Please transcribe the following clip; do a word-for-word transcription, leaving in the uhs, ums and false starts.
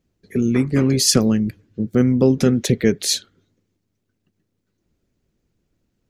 illegally selling Wimbledon tickets.